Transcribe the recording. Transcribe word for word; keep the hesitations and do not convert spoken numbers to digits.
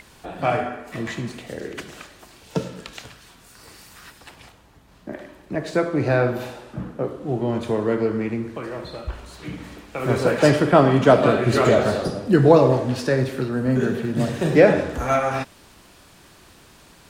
Aye. Motion's carried. All right. Next up, we have, uh, we'll go into our regular meeting. Oh, you're all set. Sweet. No, thanks for coming. You dropped a piece of paper. You're more than welcome to stage for the remainder if you'd like. Yeah. Uh,